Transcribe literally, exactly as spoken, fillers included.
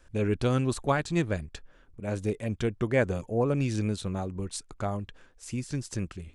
Their return was quite an event, but as they entered together, all uneasiness on Albert's account ceased instantly.